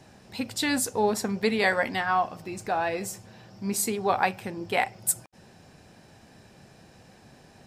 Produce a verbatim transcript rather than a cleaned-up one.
pictures or some video right now of these guys. Let me see what I can get.